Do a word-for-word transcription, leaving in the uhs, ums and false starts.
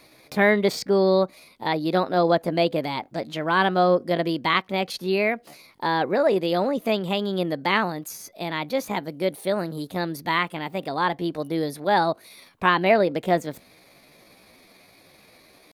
return to school. Uh, you don't know what to make of that. But Geronimo going to be back next year. Uh, really, the only thing hanging in the balance, and I just have a good feeling he comes back, and I think a lot of people do as well, primarily because of